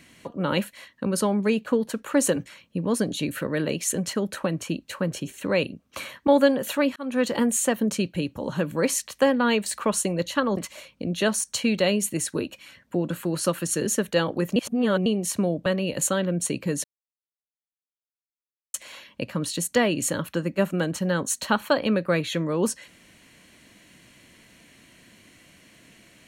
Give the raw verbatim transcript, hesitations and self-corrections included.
knife and was on recall to prison. He wasn't due for release until twenty twenty-three. More than three hundred seventy people have risked their lives crossing the Channel in just two days this week. Border Force officers have dealt with nine small Benny asylum seekers. It comes just days after the government announced tougher immigration rules